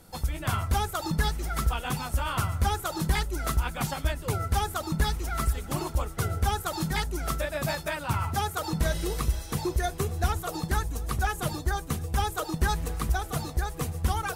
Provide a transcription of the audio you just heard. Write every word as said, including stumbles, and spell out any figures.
Fina. Dança do dedo. Balança. Dança do dedo. Agachamento. Dança do dedo. Segura o corpo. Dança do dedo. Tela. Dança do dedo. Do dedo. Dança do dedo. Dança do dedo. Dança do dedo. Dança do dedo.